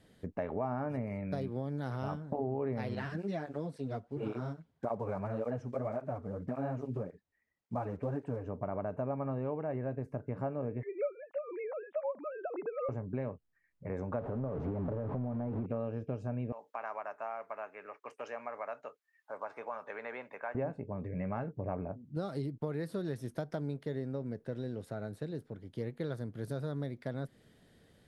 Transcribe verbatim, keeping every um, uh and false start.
en Taiwán, en Taiwán, ajá, Singapur, en... Tailandia, ¿no? Singapur, sí, ajá. Claro, porque la mano de obra es súper barata, pero el tema del asunto es, vale, tú has hecho eso para abaratar la mano de obra y ahora te estás quejando de que los empleos. Eres un cachondo. Si empresas como Nike y todos estos se han ido para abaratar, para que los costos sean más baratos. Lo que pasa es que cuando te viene bien te callas y cuando te viene mal, pues hablas. No, y por eso les está también queriendo meterle los aranceles, porque quiere que las empresas americanas